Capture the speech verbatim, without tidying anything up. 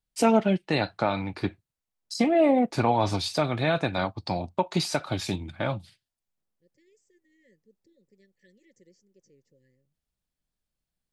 시작을 할 때 약간 그 팀에 들어가서 시작을 해야 되나요? 보통 어떻게 시작할 수 있나요? 테니스는 보통 그냥 강의를 들으시는 게 제일 좋아요.